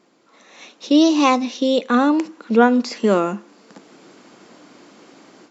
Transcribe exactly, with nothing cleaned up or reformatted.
He had his arm round her.